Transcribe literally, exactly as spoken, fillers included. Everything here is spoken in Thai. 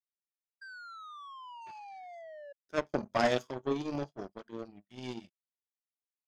ถ้าผมไปเขาก็ยิ่งโมโหกว่าเดิมอีกพี่